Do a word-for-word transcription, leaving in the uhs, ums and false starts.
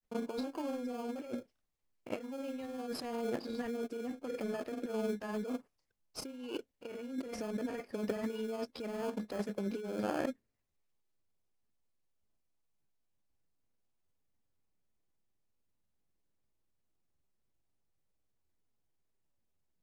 Entonces, como dice, hombre, eres un niño de once años, o sea, no tienes por qué andarte preguntando si eres interesante para que otras niñas quieran acostarse contigo, ¿sabes?